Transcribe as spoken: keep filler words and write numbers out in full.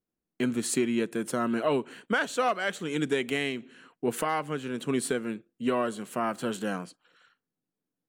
in the city at that time. And, oh, Matt Schaub actually ended that game with five hundred twenty-seven yards and five touchdowns.